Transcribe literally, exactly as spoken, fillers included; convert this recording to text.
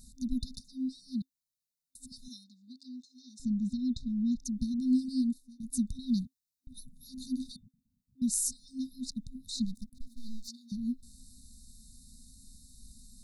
About touching head, freehold of written class and desire to erect Babylonian faggots upon it. What redhead head was so large a portion of the privilege now?